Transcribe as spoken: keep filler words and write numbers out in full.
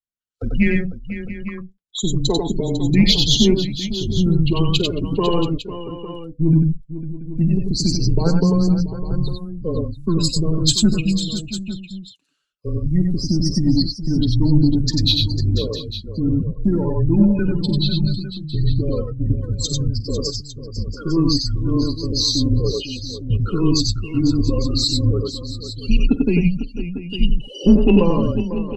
Again, again, again. So we talked about relationships here in John chapter five. Really, the emphasis in my mind, uh, first nine scriptures. Uh, the emphasis is there is no limitation in God. There, there are no limitations in God when it concerns us. Because He loves us so much. Because He cares about us so much. Keep the faith, keep hope alive.